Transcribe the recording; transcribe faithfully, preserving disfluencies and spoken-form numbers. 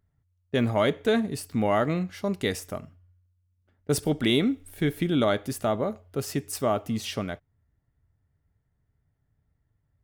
Denn heute ist morgen schon gestern. Das Problem für viele Leute ist aber, dass sie zwar dies schon erkennen,